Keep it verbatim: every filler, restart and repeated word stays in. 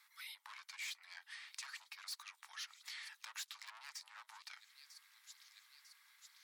и более точные техники расскажу позже. Так что для меня это не работа.